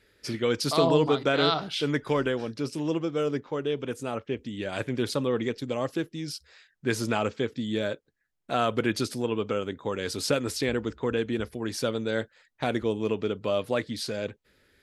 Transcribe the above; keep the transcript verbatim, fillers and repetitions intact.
So you go, it's just a oh little bit better gosh. than the Corday one, just a little bit better than the Corday, but it's not a fifty yet. I think there's some that we're to get to that are fifties. This is not a fifty yet, uh, but it's just a little bit better than Corday. So setting the standard with Corday being a forty-seven there, had to go a little bit above. Like you said,